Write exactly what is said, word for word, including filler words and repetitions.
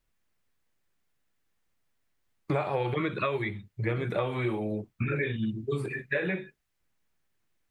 لا هو جامد قوي، جامد قوي، وكمان الجزء الثالث